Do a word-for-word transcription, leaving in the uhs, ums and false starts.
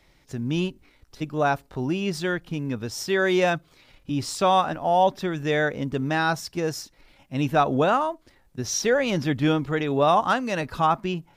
to meet Tiglath-Pileser, king of Assyria. He saw an altar there in Damascus, and he thought, well, the Syrians are doing pretty well. I'm going to copy